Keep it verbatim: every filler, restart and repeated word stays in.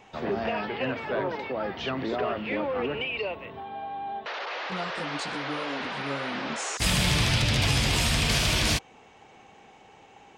And in effect, why jumpstart you are in need of it. Welcome to the world of worms.